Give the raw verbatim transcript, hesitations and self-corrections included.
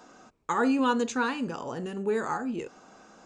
Are you on the triangle? And then where are you?